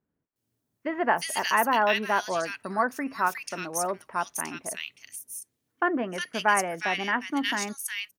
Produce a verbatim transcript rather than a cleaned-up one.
Visit us at i biology dot org for more free talks from the world's top scientists. Funding is provided by the National Science